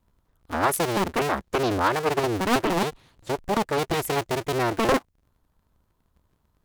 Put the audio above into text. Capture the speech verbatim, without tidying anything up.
ஆசிரியர்கள் அத்தனை மாணவர்களின் விரல்களை எப்படி கைபேசியில் திருத்தினார்களோ